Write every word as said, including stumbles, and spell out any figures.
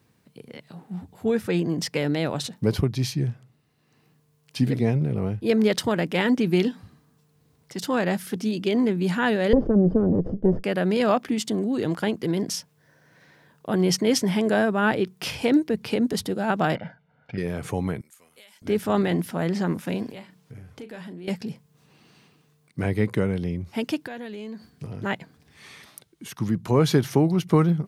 hovedforeningen skal med også. Hvad tror du, de siger? De vil gerne, eller hvad? Jamen, jeg tror da gerne, de vil. Det tror jeg da, fordi igen, vi har jo alle sammen sådan, at der skal der mere oplysning ud omkring demens. Og Nis Nissen, han gør jo bare et kæmpe, kæmpe stykke arbejde. Det er formand for... Ja, det er formand for alle sammen foreningen, ja. ja. Det gør han virkelig. Men han kan ikke gøre det alene. Han kan ikke gøre det alene, nej. nej. Skulle vi prøve at sætte fokus på det,